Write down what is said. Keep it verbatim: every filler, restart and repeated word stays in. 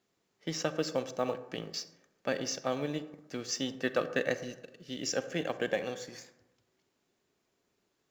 He suffers from stomach pains, but is unwilling to see the doctor as he, he is afraid of the diagnosis.